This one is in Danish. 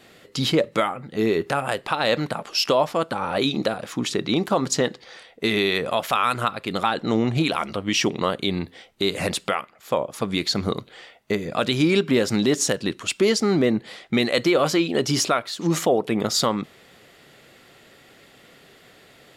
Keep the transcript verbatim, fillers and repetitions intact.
de her børn. Øh, der er et par af dem, der er på stoffer, der er en, der er fuldstændig inkompetent, øh, og faren har generelt nogle helt andre visioner end øh, hans børn for, for virksomheden. Øh, og det hele bliver sådan lidt sat lidt på spidsen, men, men er det også en af de slags udfordringer, som